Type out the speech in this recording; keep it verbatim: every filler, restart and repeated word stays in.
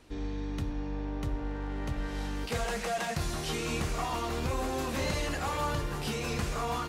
Gotta, gotta keep on moving on, keep on